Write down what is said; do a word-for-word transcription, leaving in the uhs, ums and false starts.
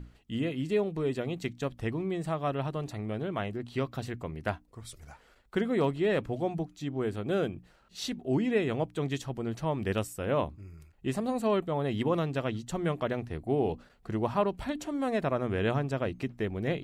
이에 이재용 부회장이 직접 대국민 사과를 하던 장면을 많이들 기억하실 겁니다. 그렇습니다. 그리고 여기에 보건복지부에서는 십오 일의 영업정지 처분을 처음 내렸어요. 음. 이 삼성서울병원에 입원 환자가 이천 명가량 되고 그리고 하루 팔천 명에 달하는 외래 환자가 있기 때문에